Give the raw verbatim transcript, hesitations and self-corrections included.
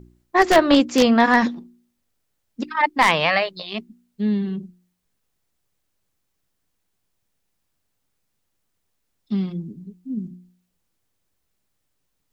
น่าจะมีจริงนะคะญาติไหนอะไรอย่างงี้อืมอืม